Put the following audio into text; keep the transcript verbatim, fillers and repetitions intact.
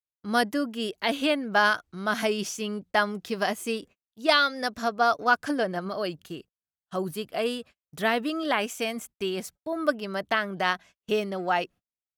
ꯃꯗꯨꯒꯤ ꯑꯍꯦꯟꯕ ꯃꯍꯩꯁꯤꯡ ꯇꯝꯈꯤꯕ ꯑꯁꯤ ꯌꯥꯝꯅ ꯐꯕ ꯋꯥꯈꯜꯂꯣꯟ ꯑꯃ ꯑꯣꯏꯈꯤ! ꯍꯧꯖꯤꯛ ꯑꯩ ꯗ꯭ꯔꯥꯏꯚꯤꯡ ꯂꯥꯏꯁꯦꯟꯁ ꯇꯦꯁ꯭ꯠ ꯄꯨꯝꯕꯒꯤ ꯃꯇꯥꯡꯗ ꯍꯦꯟꯅ ꯋꯥꯏ